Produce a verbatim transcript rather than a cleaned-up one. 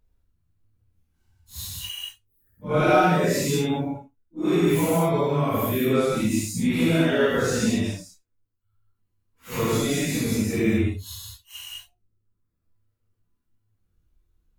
Bola Ahmed Tinubu, who is the former governor of Lagos State, became Nigerian president for twenty twenty-three.